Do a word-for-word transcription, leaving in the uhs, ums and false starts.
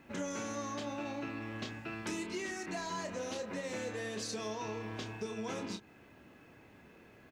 Did you die the day they sold the ones?